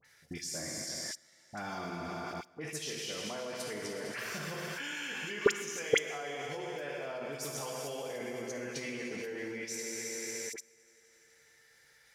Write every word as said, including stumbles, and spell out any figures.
these things. Um, it's a shit show. My life's crazy right now. Needless to say, I hope that uh, this was helpful and it was entertaining at the very least.